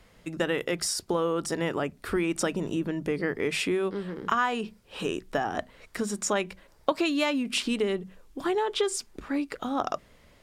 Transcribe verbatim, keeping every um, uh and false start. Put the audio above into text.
that it explodes and it like creates like an even bigger issue. Mm-hmm. I hate that because it's like, okay, yeah, you cheated. Why not just break up?